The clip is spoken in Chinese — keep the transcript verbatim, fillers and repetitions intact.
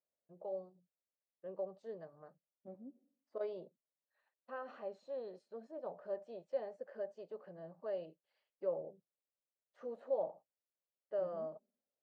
人工人工智能嘛，嗯哼，所以它还是说是一种科技，既然是科技，就可能会有出错嗯哼，的